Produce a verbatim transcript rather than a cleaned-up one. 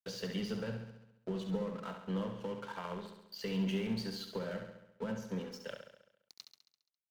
Elizabeth was born at Norfolk House, Saint James's Square, Westminster.